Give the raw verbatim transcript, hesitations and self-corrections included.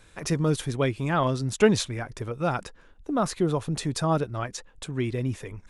Active most of his waking hours, and strenuously active at that, the macaque is often too tired at night to read anything.